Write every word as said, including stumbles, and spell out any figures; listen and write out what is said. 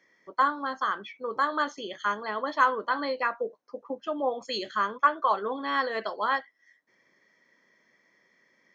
หนูตั้งมาสาม ช หนูตั้งมา สี่ ครั้งแล้ว เมื่อเช้าหนูตั้งนาฬิกาปลุกทุก ๆ ชั่วโมง สี่ ครั้ง ตั้งก่อนล่วงหน้าเลย แต่ว่า